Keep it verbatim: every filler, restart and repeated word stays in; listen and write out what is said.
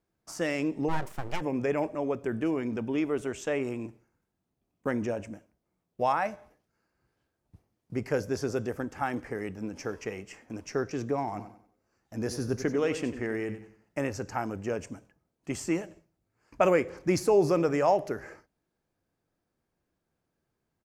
saying, Lord, forgive them. They don't know what they're doing. The believers are saying, bring judgment. Why? Because this is a different time period than the church age. And the church is gone. And this is the tribulation period. And it's a time of judgment. Do you see it? By the way, these souls under the altar,